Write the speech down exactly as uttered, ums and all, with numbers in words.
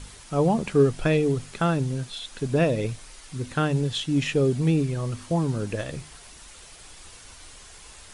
I want to repay with kindness today the kindness you showed me on a former day.